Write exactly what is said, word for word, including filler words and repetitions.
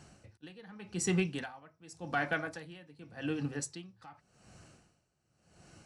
लेकिन हमें किसी भी गिरावट में इसको बाय करना चाहिए। देखिए वैल्यू इन्वेस्टिंग काफी